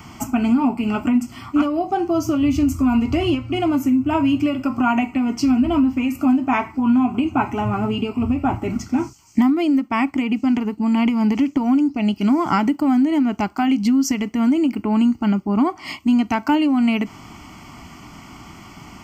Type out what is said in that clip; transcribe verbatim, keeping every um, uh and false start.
பண்ணுங்க ஓகேங்களா फ्रेंड्स இந்த ஓபன் போர் சொல்யூஷன்ஸ்க்கு வந்துட்டு எப்படி நம்ம சிம்பிளா வீட்ல இருக்க ப்ராடக்ட்ட வச்சு வந்து நம்ம ஃபேஸ்க்கு வந்து பேக் பண்ணனும் அப்படி பார்க்கலாம் வாங்க வீடியோக்குள்ள போய் பார்த்து தெரிஞ்சுக்கலாம் நம்ம இந்த பேக் ரெடி பண்றதுக்கு முன்னாடி வந்துட்டு டோனிங் பண்ணிக்கணும் அதுக்கு வந்து நம்ம தக்காளி ஜூஸ் எடுத்து வந்து இன்னைக்கு டோனிங் பண்ண போறோம் நீங்க தக்காளி ஒன்னு எடுத்து